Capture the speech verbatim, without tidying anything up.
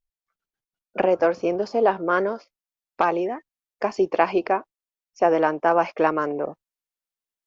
retorciéndose las manos, pálida, casi trágica, se adelantaba exclamando: